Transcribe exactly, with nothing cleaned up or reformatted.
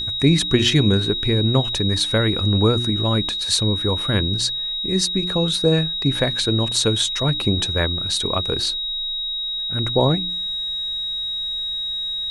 If these presumers appear not in this very unworthy light to some of your friends, it is because their defects are not so striking to them as to others. And why?